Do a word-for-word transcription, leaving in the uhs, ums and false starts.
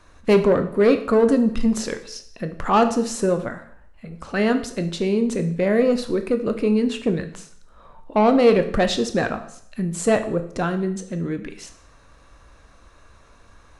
They bore great golden pincers, and prods of silver, and clamps and chains and various wicked-looking instruments, all made of precious metals, and set with diamonds and rubies.